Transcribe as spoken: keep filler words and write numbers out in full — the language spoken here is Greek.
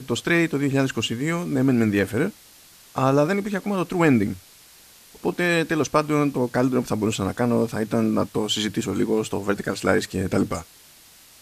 το Stray το δύο χιλιάδες είκοσι δύο, ναι, με ενδιέφερε, αλλά δεν υπήρχε ακόμα το true ending. Οπότε τέλος πάντων το καλύτερο που θα μπορούσα να κάνω θα ήταν να το συζητήσω λίγο στο vertical slice και τα λοιπά.